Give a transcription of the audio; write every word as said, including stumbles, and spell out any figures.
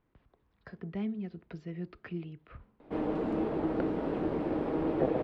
когда меня тут позовет клип